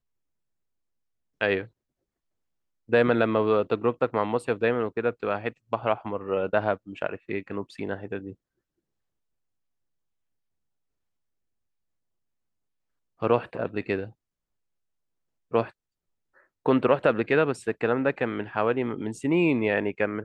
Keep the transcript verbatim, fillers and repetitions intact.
ايوه. دايما لما ب- تجربتك مع المصيف دايما وكده بتبقى حته بحر احمر، دهب، مش عارف ايه، جنوب سيناء، الحتت دي. رحت قبل كده. رحت. كنت رحت قبل كده، بس الكلام ده كان من حوالي من سنين، يعني كان من